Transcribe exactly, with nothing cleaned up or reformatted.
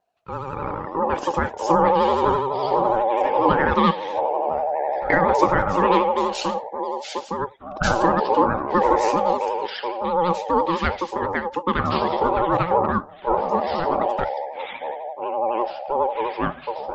Una situazione è una situazione invece addirittura professionista uno studio fatto soltanto per fare un lavoro uno studio fatto